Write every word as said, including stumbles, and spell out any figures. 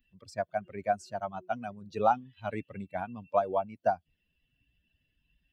mempersiapkan pernikahan secara matang, namun jelang hari pernikahan mempelai wanita